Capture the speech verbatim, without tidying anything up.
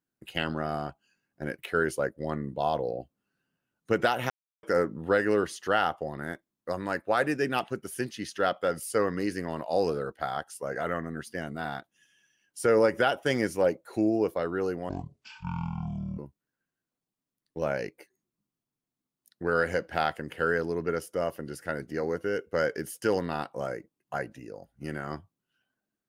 camera, and it carries like one bottle, but that has like a regular strap on it. I'm like, why did they not put the Cinchi strap that's so amazing on all of their packs? Like, I don't understand that. So like that thing is like cool if I really want to like wear a hip pack and carry a little bit of stuff and just kind of deal with it, but it's still not like ideal, you know?